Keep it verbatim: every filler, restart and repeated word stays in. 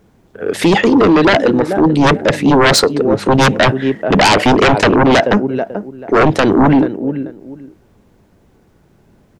في حين ان لا، المفروض يبقى في وسط، المفروض يبقى نبقى عارفين امتى نقول لا وامتى نقول